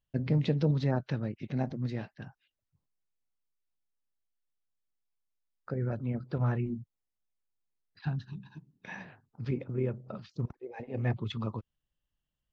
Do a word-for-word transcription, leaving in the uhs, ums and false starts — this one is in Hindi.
बंकिम चंद्र तो मुझे आता है भाई, इतना तो मुझे आता है. कोई बात नहीं, अब तुम्हारी. अभी अभी अब, अब तुम्हारी बारी है, मैं पूछूंगा कुछ.